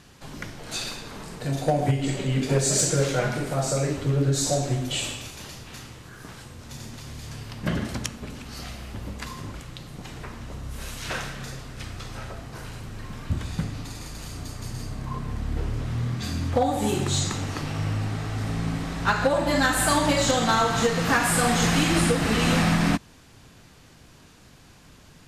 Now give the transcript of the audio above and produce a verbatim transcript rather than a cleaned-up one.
Tem um convite aqui, peço à secretária que faça a leitura desse convite. Convite. A Coordenação Regional de Educação de Pires do Rio